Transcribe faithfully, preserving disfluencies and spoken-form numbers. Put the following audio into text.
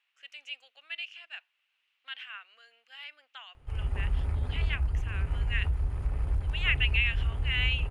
คือจริงๆกูก็ไม่ได้แค่แบบมาถามมึงเพื่อให้มึงตอบกูหรอกนะกูแค่อยากปรึกษามึงอ่ะกูไม่อยากแต่งงานกับเขาไง